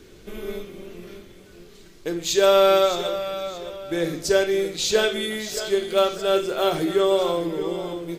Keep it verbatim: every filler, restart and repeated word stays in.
امشب بهترین شبیست که قبل از احیا